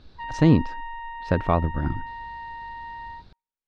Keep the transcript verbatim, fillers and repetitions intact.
"A saint," said Father Brown.